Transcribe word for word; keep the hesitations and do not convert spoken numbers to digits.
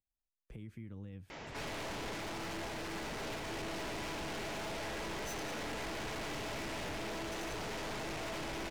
pay for you to live.